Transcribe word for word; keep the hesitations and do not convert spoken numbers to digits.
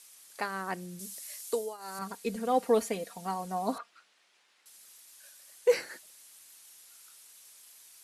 การตัว internal process ของเราเนาะ